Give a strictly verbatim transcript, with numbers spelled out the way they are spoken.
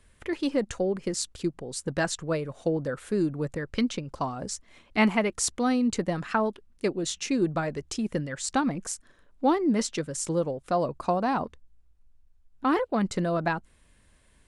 After he had told his pupils the best way to hold their food with their pinching claws, and had explained to them how it was chewed by the teeth in their stomachs, one mischievous little fellow called out, "I want to know about